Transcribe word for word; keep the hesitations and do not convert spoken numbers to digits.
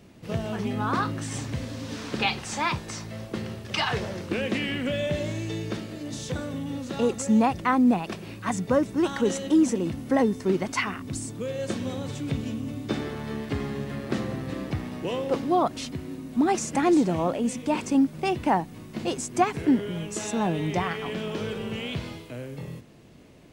On your marks, get set, go! It's neck and neck as both liquids easily flow through the taps. But watch, my standard oil is getting thicker. It's definitely slowing down.